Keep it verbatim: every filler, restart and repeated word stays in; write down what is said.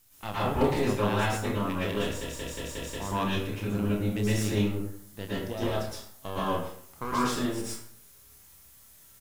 A book is the last thing on my list. I want it because I'm going to be missing the depth of persons,